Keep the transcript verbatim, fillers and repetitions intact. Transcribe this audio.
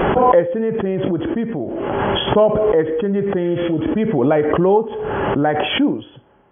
exchanging things with people. Stop exchanging things with people, like clothes, like shoes.